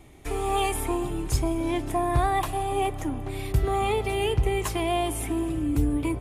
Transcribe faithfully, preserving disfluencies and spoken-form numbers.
चलता है तू मेरी जैसी